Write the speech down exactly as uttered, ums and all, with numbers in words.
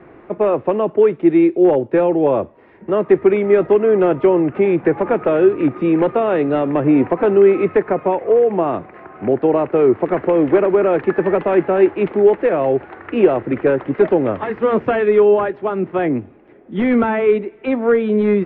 Apa whanapoi kiri o Aotearoa. Nā te Premier tonu nā John Key te whakatau i tīmata e ngā mahi whakanui i te kapa oma. Mō tō rātou whakapau wera wera ki te whakataitai ipu o te ao i Afrika ki te tonga. I just want to say to you all, it's one thing. You made every news